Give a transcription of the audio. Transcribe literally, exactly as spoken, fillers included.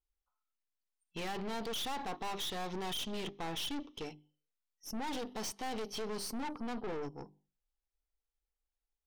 И одна душа, попавшая в наш мир по ошибке, сможет поставить его с ног на голову.